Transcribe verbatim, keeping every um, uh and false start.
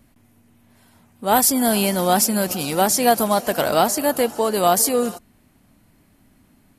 わしの家のわしの木にわしが止まったから、わしが鉄砲でわしを撃った。